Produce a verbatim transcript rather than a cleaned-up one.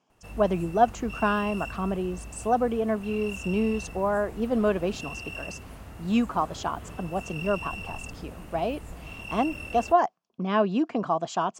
Whether you love true crime or comedies, celebrity interviews, news, or even motivational speakers, you call the shots on what's in your podcast queue, right? And guess what? Now you can call the shots